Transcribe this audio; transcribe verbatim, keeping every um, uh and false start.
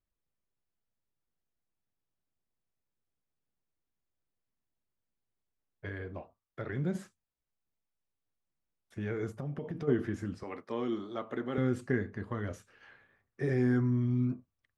Eh, no, ¿te rindes? Sí, está un poquito difícil, sobre todo el- la primera vez que, que juegas. Em,